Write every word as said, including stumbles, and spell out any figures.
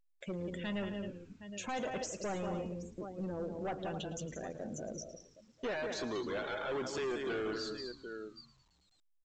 can you kind of try to explain, you know, what Dungeons and Dragons is? Yeah, absolutely. I, I would say that there's